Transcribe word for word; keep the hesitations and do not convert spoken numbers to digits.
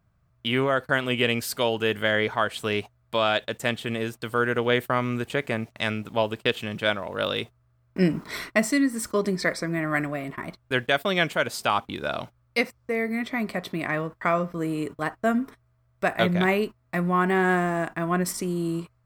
You are currently getting scolded very harshly, but attention is diverted away from the chicken and, well, the kitchen in general, really. Mm. As soon as the scolding starts, I'm going to run away and hide. They're definitely going to try to stop you, though. If they're going to try and catch me, I will probably let them. But okay. I might, I want to, I want to see